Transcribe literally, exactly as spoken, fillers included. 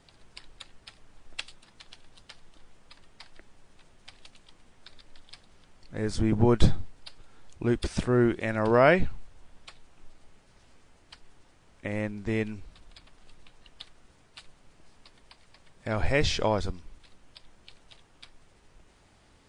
as we would loop through an array, and then our hash item.